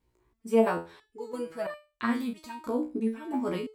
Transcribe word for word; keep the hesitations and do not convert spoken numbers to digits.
जेराव गुबुनफोरा आली बिथांखौ बिफा महरै